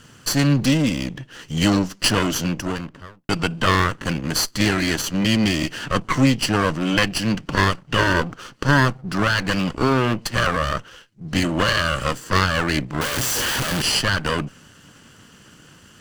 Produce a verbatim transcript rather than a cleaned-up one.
Indeed, you've chosen to encounter the dark and mysterious Mimi, a creature of legend, part dog, part dragon, all terror. Beware her fiery breath and shadowed